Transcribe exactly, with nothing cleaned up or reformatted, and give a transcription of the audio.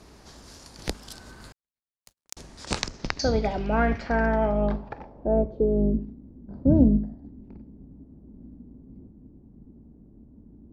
So we got Martile, thirteen, Clink.